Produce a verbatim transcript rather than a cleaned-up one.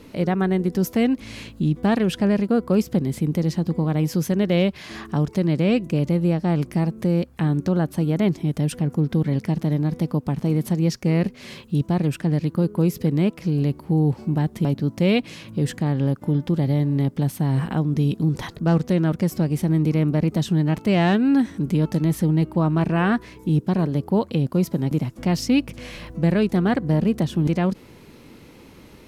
eramanen dituzten Ipar Euskal Herriko ekoizpenez interesatuko gara zuzen ere, aurten ere Gerediaga elkarte antolatzailearen eta Euskal Kultur elkartearen arteko partaidetzari esker Ipar Euskal Herriko ekoizpenek leku bat baitute Euskal Kulturaren plaza handi untan. Ba, urten aurkeztuak izanen diren berritasunen artean, diotenez euneko hamarra iparraldeko ekoizpenak dira. Kasik berrogeita hamar berritasun dira urte.